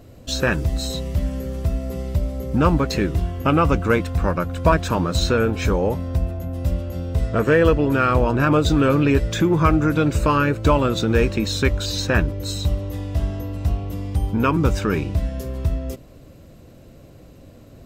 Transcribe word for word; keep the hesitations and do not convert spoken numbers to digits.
cents. Number two, another great product by Thomas Earnshaw. Available now on Amazon only at two hundred five dollars and eighty-six cents. Number three.